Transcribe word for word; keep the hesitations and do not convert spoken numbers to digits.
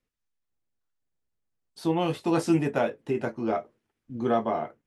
その人が住んでた邸宅がグラバー